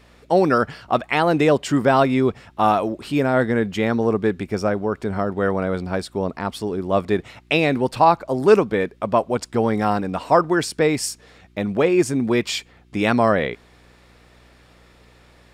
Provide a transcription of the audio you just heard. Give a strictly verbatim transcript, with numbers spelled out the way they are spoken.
owner of Allendale True Value. Uh, he and I are going to jam a little bit because I worked in hardware when I was in high school and absolutely loved it. And we'll talk a little bit about what's going on in the hardware space and ways in which the M R A